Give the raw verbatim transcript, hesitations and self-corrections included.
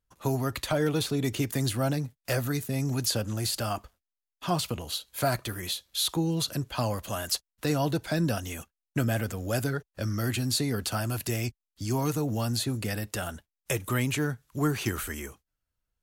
who work tirelessly to keep things running, everything would suddenly stop. Hospitals, factories, schools, and power plants, they all depend on you. No matter the weather, emergency, or time of day, you're the ones who get it done. At Grainger, we're here for you.